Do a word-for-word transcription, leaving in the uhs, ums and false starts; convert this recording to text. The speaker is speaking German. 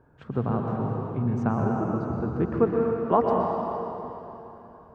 von der Welt von innen selber, also der Entwicklerblatt.